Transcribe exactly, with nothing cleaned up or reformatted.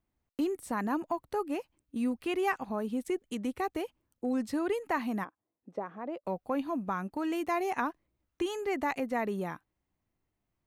ᱤᱧ ᱥᱟᱱᱟᱢ ᱚᱠᱛᱚ ᱜᱮ ᱤᱭᱩᱠᱮ ᱨᱮᱭᱟᱜ ᱦᱚᱭᱦᱤᱸᱥᱤᱫᱽ ᱤᱫᱤ ᱠᱟᱛᱮ ᱩᱞᱡᱷᱟᱹᱣ ᱨᱮᱧ ᱛᱟᱦᱮᱱᱟ, ᱡᱟᱦᱟᱸᱨᱮ ᱚᱠᱚᱭ ᱦᱚᱸ ᱵᱟᱝᱠᱚ ᱞᱟᱹᱭ ᱫᱟᱲᱮᱭᱟᱜᱼᱟ ᱛᱤᱱᱨᱮ ᱫᱟᱜ ᱮ ᱡᱟᱹᱲᱤᱭᱟ ᱾